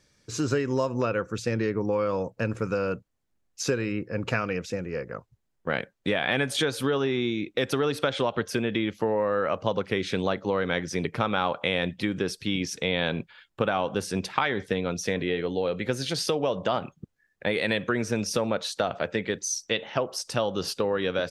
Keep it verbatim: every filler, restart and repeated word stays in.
This is a love letter for San Diego Loyal and for the city and county of San Diego. Right. Yeah. And it's just really, it's a really special opportunity for a publication like Glory Magazine to come out and do this piece and put out this entire thing on San Diego Loyal, because it's just so well done. And it brings in so much stuff. I think it's, it helps tell the story of S